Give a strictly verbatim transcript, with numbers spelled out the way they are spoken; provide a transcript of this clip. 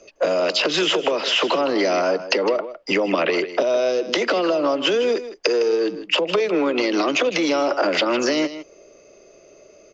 Chapsi Soba Sukan Ya Deva Yomare. Dekala Nanzu, Chokbe Ngone Lancho Diyan Ranzen.